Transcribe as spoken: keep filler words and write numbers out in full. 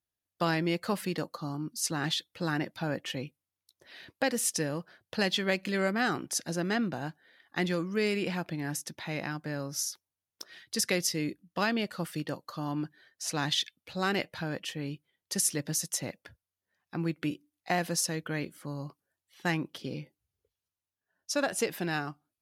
buymeacoffee.com slash planetpoetry. Better still, pledge a regular amount as a member, and you're really helping us to pay our bills. Just go to buymeacoffee.com slash planetpoetry to slip us a tip, and we'd be ever so grateful. Thank you. So that's it for now.